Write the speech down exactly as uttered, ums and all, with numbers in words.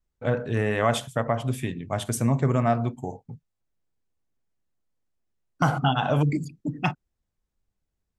É, é, eu acho que foi a parte do filho. Eu acho que você não quebrou nada do corpo. Eu vou-